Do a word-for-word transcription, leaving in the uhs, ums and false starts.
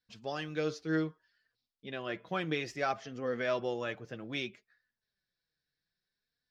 volume goes through. You know, like Coinbase, the options were available like within a week.